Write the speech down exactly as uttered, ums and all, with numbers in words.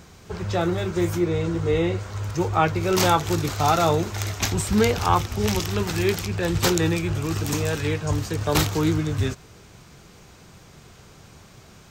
पचानवे रुपये की रेंज में जो आर्टिकल मैं आपको दिखा रहा हूँ उसमें आपको मतलब रेट की टेंशन लेने की ज़रूरत नहीं है। रेट हमसे कम कोई भी नहीं दे